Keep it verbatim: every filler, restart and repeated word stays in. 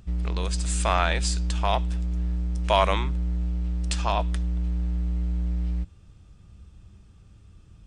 the lowest of five, so top, bottom, top,